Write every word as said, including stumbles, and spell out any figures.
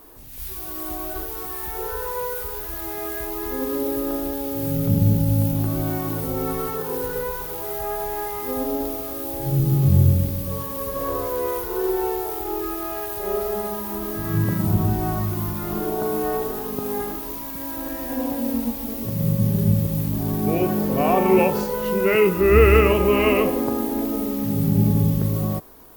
Schnell höre,